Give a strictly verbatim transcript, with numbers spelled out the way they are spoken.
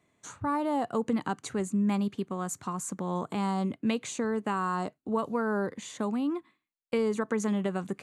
try to open it up to as many people as possible and make sure that what we're showing is representative of the